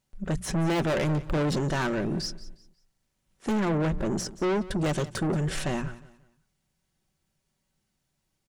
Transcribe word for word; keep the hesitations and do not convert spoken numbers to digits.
but never any poisoned arrows. They are weapons altogether too unfair.